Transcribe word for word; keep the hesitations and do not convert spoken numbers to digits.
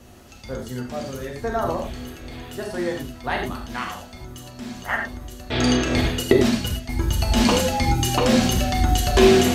Pero si me paso de este lado, ya estoy en Lightman Now.